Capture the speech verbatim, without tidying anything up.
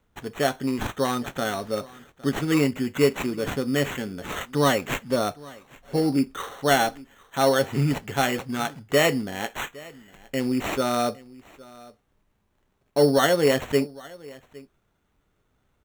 the Japanese strong style, the Brazilian jiu-jitsu, the submission, the strikes, the holy crap, how are these guys not dead match? And we saw O'Reilly, I think,